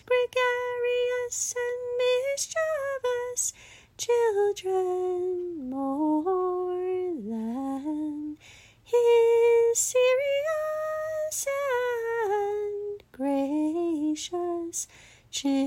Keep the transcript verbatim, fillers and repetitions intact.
gregarious and mischievous children, more than his serious and gracious children.